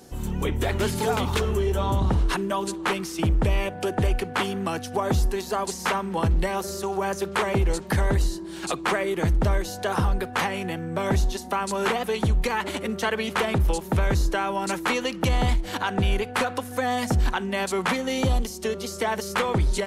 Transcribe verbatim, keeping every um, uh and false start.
Way back before we blew it all. I know that things seem bad, but they could be much worse. There's always someone else who has a greater curse, a greater thirst, a hunger, pain, and mercy. Just find whatever you got and try to be thankful first. I wanna feel again, I need a couple friends. I never really understood just how the story ends.